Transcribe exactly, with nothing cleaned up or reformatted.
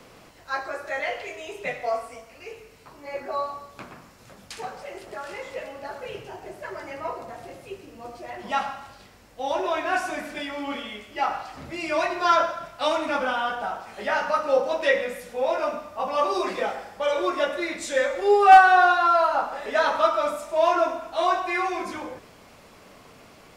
Ako ste rekli, niste posikli, nego počeli ste o nečemu da pričate, samo ne mogu da se sitim o čemu. Ja, onoj našoj smejuriji, ja, vi o njima, a oni na vrata. Ja tako potegnem s fonom, a Blavurgija, Blavurgija viče uaa! Ja tako s fonom, a on ti uđu.